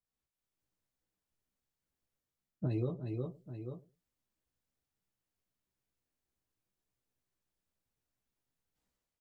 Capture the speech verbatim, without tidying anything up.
ايوه ايوه ايوه.